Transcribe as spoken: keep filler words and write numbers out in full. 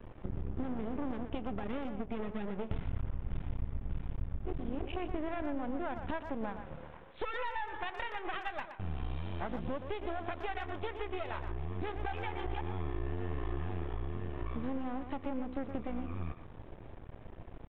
ನಮ್ಮೆಲ್ಲರೂ ನಂಬಿಕೆಗೆ ಬರೆ ಹೇಳ್ಬಿಟ್ಟಿಲ್ಲ ಜಾನವಿ. ಏನ್ ಹೇಳ್ತಿದ್ದೀರಾ ನಂಗೊಂದು ಅರ್ಥ ಆಗ್ತಿಲ್ಲ. ಸುಳ್ಳು ನಾನು ಕಂಡ್ರೆ ನನ್ಗೆ ಆಗಲ್ಲ. ಅದು ಗೊತ್ತಿದ್ದು ಸತ್ಯನ ಮುಚ್ಚಿರ್ತಿದೆಯಲ್ಲ, ನೀವು ಸೈನ ನಿಮಗೆ. ನಾನು ಯಾವ ಸತ್ಯ ಮುಚ್ಚಿರ್ತಿದ್ದೇನೆ?